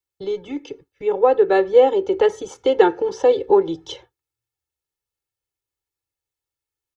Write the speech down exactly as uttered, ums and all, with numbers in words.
Les ducs puis rois de Bavière étaient assistés d'un conseil aulique.